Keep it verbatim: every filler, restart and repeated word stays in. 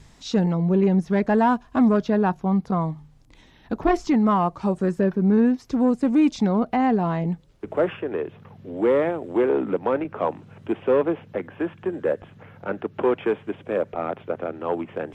Shannon Williams-Regala and Roger Lafontaine. A question mark hovers over moves towards a regional airline. The question is, where will the money come to service existing debts and to purchase the spare parts that are now essential?